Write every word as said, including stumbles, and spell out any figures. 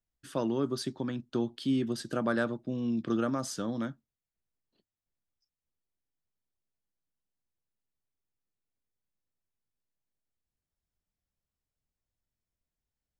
falou e você comentou que você trabalhava com programação, né?